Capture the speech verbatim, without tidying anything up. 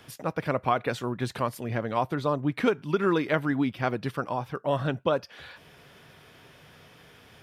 it's not the kind of podcast where we're just constantly having authors on. We could literally every week have a different author on, but